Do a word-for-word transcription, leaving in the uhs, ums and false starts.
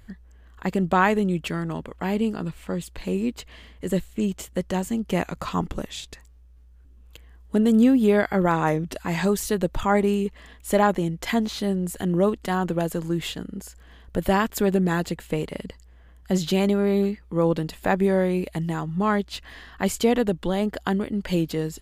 I can buy the new journal, but writing on the first page is a feat that doesn't get accomplished. When the new year arrived, I hosted the party, set out the intentions, and wrote down the resolutions. But that's where the magic faded. As January rolled into February and now March, I stared at the blank, unwritten pages